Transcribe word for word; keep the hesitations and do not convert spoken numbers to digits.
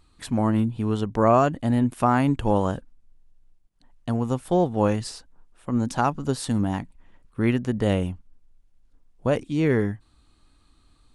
Next morning he was abroad and in fine toilet, and with a full voice from the top of the sumac greeted the day. Wet year